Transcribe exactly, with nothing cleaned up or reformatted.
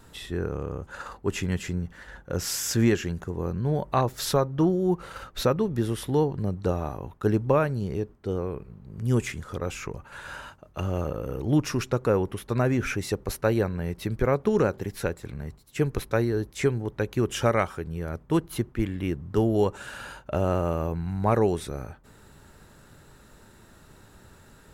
очень-очень свеженького. Ну, а в саду, в саду, безусловно, да, колебания — это не очень хорошо. Лучше уж такая вот установившаяся постоянная температура отрицательная, чем, постоя... чем вот такие вот шараханья от оттепели до э, мороза.